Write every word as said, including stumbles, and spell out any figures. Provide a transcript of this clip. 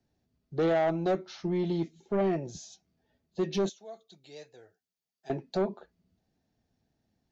They are not really friends. They just work together and talk